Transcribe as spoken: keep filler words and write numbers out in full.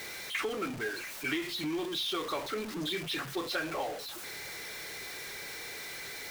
schonen will, lädt sie nur bis ca. fünfundsiebzig Prozent auf.